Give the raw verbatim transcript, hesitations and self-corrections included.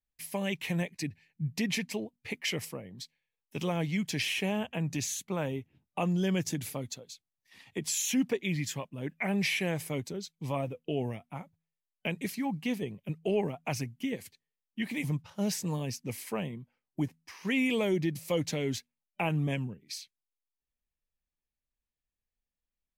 Wi-Fi-connected digital picture frames that allow you to share and display unlimited photos. It's super easy to upload and share photos via the Aura app. And if you're giving an Aura as a gift, you can even personalize the frame with preloaded photos and memories.